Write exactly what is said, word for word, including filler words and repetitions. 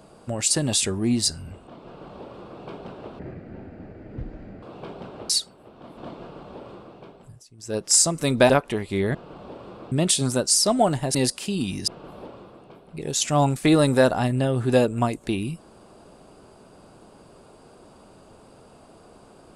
more sinister reason. It seems that something bad. Doctor here mentions that someone has his keys. I get a strong feeling that I know who that might be.